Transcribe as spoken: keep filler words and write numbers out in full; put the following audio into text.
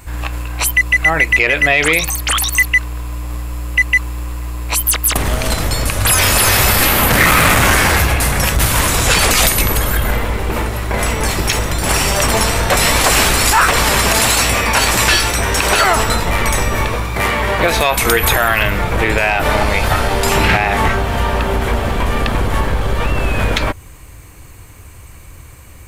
I already get it, maybe? I guess I'll have to return and do that when we come back.